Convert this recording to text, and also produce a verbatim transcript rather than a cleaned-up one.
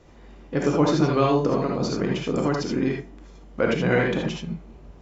If the horse is unwell, the owner must arrange for the horse to receive veterinary attention.